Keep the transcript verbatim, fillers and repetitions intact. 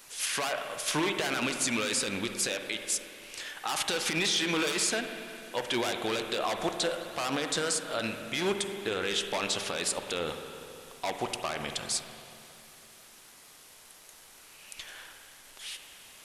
fluid dynamic simulation with Z F X. After finished simulation of the Y collect the output parameters and build the response phase of the output parameters.